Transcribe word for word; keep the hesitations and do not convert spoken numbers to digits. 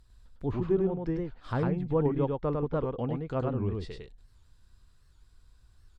পশুদের মধ্যে Heinze body রক্তাল্পতার অনেক কারণ রয়েছে।